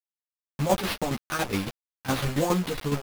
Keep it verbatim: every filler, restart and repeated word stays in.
Mottisfont Abbey has a wonderful